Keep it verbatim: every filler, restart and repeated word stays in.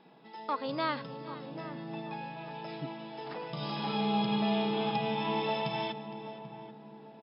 Okay na. Okay na.